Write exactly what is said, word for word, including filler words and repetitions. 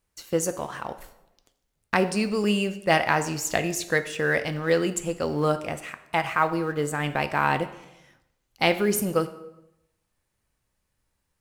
physical health. I do believe that as you study scripture and really take a look at, at how we were designed by God, every single